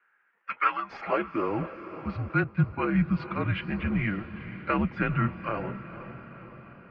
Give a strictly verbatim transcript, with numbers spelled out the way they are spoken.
The Bellin slide bell was invented by the Scottish engineer Alexander Allen.